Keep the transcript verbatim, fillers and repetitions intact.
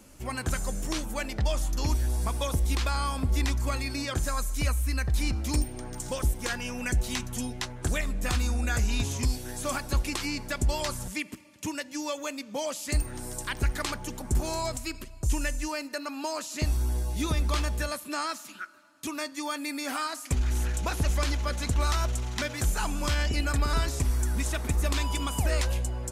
Wanataka prove when ni boss dude. Maboss kibao mjini kualilia utawasikia sina kitu. Boss gani una kitu, we mtani una hishu. So hata ukijiita boss vipi, tunajua we ni boshin. Hata kama tuko poa vipi, tunajua enda na motion. You ain't gonna tell us nothing, tunajua nini hustle. Basi fanyi party club, maybe somewhere in a mansion. Nishapitia mengi maseke,